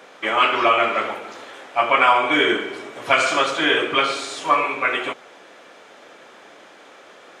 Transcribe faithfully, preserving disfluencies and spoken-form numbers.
ஆண்டு விழா நடக்கும். அப்போ நான் வந்து ஃபர்ஸ்ட் ஃபர்ஸ்ட் ப்ளஸ் ஒன் படிக்கும்